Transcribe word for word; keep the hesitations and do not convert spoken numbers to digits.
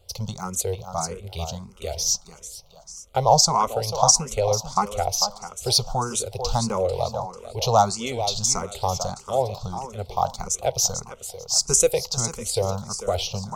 can be answered by engaging guests. I'm also offering custom-tailored podcasts for supporters at the ten dollars level, which allows you to decide content I'll include in a podcast episode, specific to a concern or question